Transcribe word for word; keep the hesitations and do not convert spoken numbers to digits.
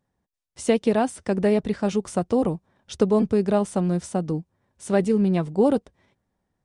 Всякий раз, когда я прихожу к Сатору, чтобы он поиграл со мной в саду, сводил меня в город